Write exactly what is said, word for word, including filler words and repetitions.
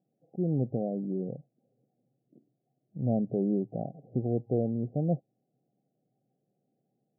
勤務とはいえ、なんというか、仕事にそんな